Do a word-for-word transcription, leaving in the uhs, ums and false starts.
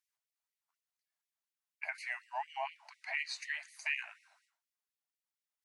If you roll out the pastry thin,